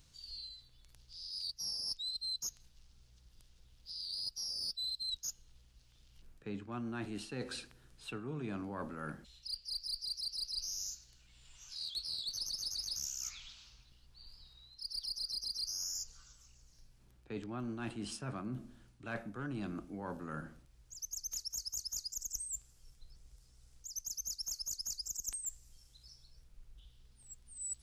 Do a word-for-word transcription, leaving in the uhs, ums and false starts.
Page one ninety-six, Cerulean Warbler. Page one ninety-seven, Blackburnian Warbler.